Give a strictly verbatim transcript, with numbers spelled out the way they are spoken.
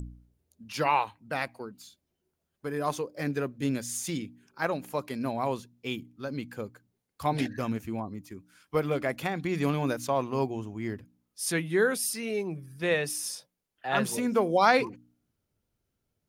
jaw backwards. But it also ended up being a C. I don't fucking know. I was eight. Let me cook. Call me dumb if you want me to. But look, I can't be the only one that saw logos weird. So you're seeing this as I'm seeing the white